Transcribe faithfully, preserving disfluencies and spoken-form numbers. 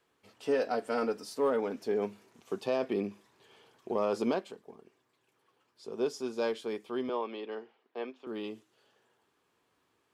kit I found at the store I went to for tapping was a metric one. So this is actually a three millimeter M three